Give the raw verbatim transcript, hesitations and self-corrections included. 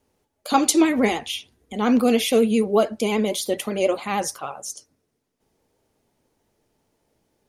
Come to my ranch, and I'm going to show you what damage the tornado has caused.